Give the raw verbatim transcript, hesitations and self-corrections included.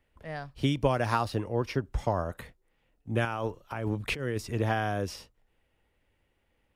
Yeah. He bought a house in Orchard Park. Now, I'm curious, it has